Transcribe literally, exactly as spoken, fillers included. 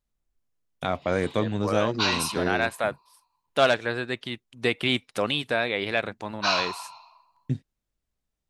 Aparte de que todo el Te mundo sabe puedo eso, mencionar entonces, hasta todas las clases de, cri- de kriptonita, y ahí se la respondo una vez.